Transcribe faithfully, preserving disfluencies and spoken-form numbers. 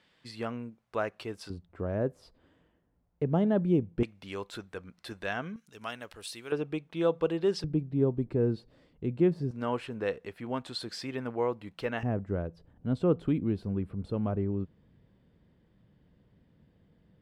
these young black kids' dreads, it might not be a big deal to them. To them, they might not perceive it as a big deal, but it is a big deal because it gives this notion that if you want to succeed in the world, you cannot have dreads. And I saw a tweet recently from somebody who was